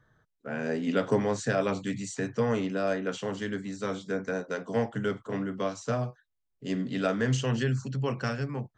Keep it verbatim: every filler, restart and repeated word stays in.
Ben, il a commencé à l'âge de dix-sept ans, il a, il a changé le visage d'un d'un- d'un grand club comme le Barça, et il a même changé le football carrément.